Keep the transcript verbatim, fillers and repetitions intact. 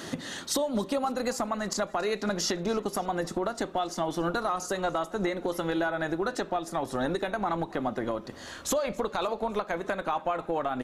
So ముఖ్యమంత్రికి సంబంధించిన పర్యటనకు షెడ్యూల్కు సంబంధించి కూడా చెప్పాల్సిన అవసరం ఉంటే రహస్యంగా దాస్తే దేనికోసం వెళ్ళారనేది కూడా చెప్పాల్సిన అవసరం, ఎందుకంటే మన ముఖ్యమంత్రి కాబట్టి. సో ఇప్పుడు కల్వకుంట్ల కవితను కాపాడుకోవడానికి